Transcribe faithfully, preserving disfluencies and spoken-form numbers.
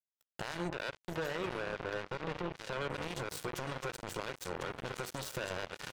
And every day we're, we're little ceremonies, we're switch on the Christmas lights or open the Christmas fair,